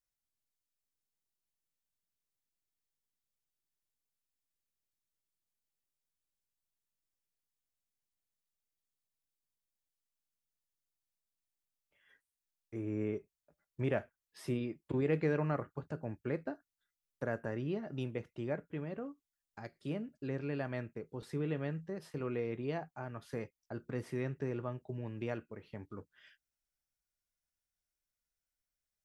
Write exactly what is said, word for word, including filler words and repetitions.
Eh, Mira, si tuviera que dar una respuesta completa, trataría de investigar primero a quién leerle la mente. Posiblemente se lo leería a, no sé, al presidente del Banco Mundial, por ejemplo.